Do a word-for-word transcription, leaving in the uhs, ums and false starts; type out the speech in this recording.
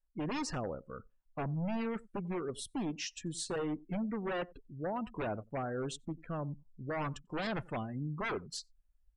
It is, however, a mere figure of speech to say indirect want gratifiers become want gratifying goods.